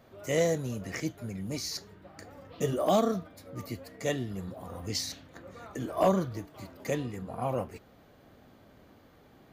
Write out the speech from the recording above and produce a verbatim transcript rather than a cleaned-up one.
تاني بختم المسك. الأرض بتتكلم أرابيسك، الأرض بتتكلم عربي.